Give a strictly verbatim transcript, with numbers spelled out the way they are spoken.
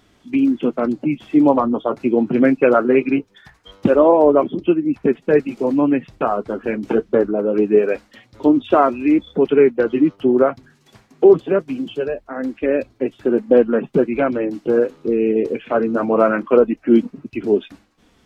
vinto tantissimo, vanno fatti i complimenti ad Allegri, però dal punto di vista estetico non è stata sempre bella da vedere. Con Sarri potrebbe addirittura, oltre a vincere, anche essere bella esteticamente e, e far innamorare ancora di più i, i tifosi.